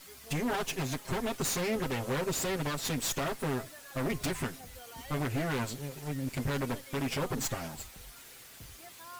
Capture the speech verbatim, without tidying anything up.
Do you watch, is the equipment the same? Do they wear the same, about the same stuff, or are we different over here as compared to the British Open styles?